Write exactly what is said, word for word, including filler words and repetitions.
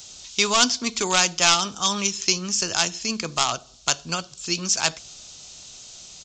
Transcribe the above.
He wants me to write down only things that I think about, but not things I